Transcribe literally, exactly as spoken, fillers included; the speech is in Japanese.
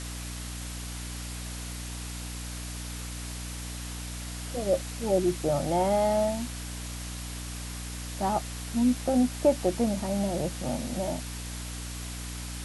そう、そうですよね。いや、本当にチケット手に入らないですもんね。